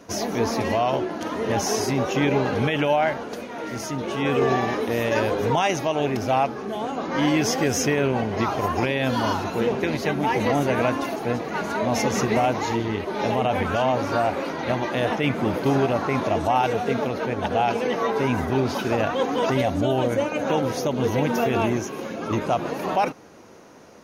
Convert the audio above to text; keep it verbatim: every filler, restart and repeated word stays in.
Esse festival, é, se sentiram melhor, se sentiram é, mais valorizados e esqueceram de problemas, de coisa. Então isso é muito bom, é gratificante. Nossa cidade é maravilhosa, é, é, tem cultura, tem trabalho, tem prosperidade, tem indústria, tem amor. Então estamos muito felizes de estar participando.